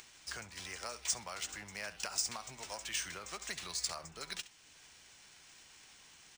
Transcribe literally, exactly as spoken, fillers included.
Können die Lehrer zum Beispiel mehr das machen, worauf die Schüler wirklich Lust haben? Birgit?